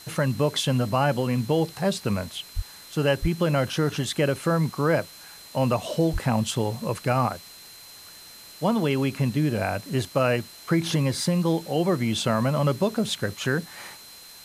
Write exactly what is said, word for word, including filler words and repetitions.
different books in the Bible in both Testaments so that people in our churches get a firm grip on the whole counsel of God. One way we can do that is by preaching a single overview sermon on a book of Scripture